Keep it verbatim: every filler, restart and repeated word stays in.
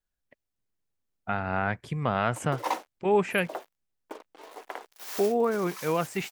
Ah, que massa. Poxa, pô, eu, eu assisti.